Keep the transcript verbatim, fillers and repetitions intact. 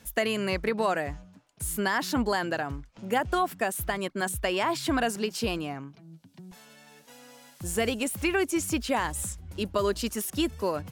старинные приборы. С нашим блендером готовка станет настоящим развлечением. Зарегистрируйтесь сейчас и получите скидку